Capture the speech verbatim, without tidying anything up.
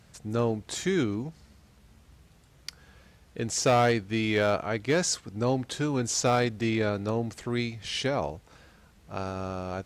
GNOME two inside the, uh, I guess with GNOME two inside the uh, GNOME three shell. Uh,